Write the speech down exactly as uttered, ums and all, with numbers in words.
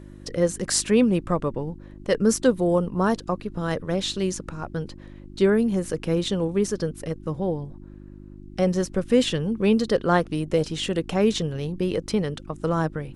It is extremely probable that Mister Vaughan might occupy Rashleigh's apartment during his occasional residence at the Hall, and his profession rendered it likely that he should occasionally be a tenant of the library.